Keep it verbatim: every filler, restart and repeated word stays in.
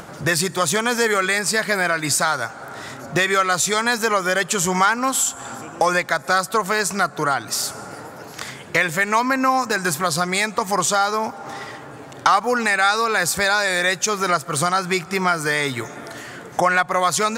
de situaciones de violencia generalizada, de violaciones de los derechos humanos o de catástrofes naturales. El fenómeno del desplazamiento forzado ha vulnerado la esfera de derechos de las personas víctimas de ello. Con la aprobación de